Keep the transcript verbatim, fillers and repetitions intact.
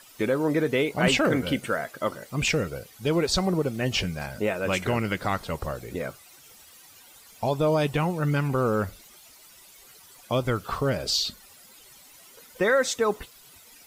Did everyone get a date? I'm I sure couldn't keep track. Okay. I'm sure of it. They would. Someone would have mentioned that. Yeah, that's Like true. Going to the cocktail party. Yeah. Although I don't remember other Chris. There are still...